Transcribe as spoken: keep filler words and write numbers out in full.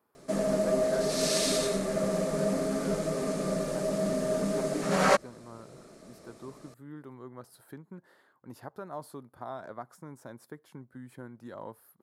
durchgewühlt, um irgendwas zu finden. Und ich habe dann auch so ein paar Erwachsenen-Science-Fiction-Büchern, die auf